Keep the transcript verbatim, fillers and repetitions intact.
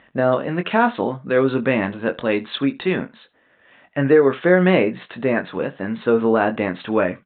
Now in the castle there was a band that played sweet tunes, and there were fair maids to dance with, and so the lad danced away.